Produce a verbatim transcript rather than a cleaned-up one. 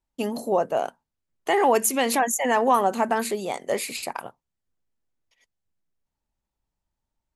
挺火的，但是我基本上现在忘了他当时演的是啥了。